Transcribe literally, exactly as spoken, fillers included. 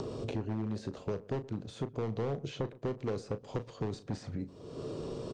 qui réunit ces trois peuples. Cependant, chaque peuple a sa propre spécificité.